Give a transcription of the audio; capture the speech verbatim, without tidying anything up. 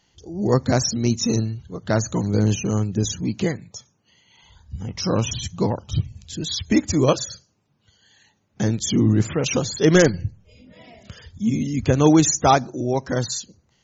workers' meeting, workers' convention this weekend. I trust God to speak to us and to refresh us. Amen. Amen. You, you can always tag workers'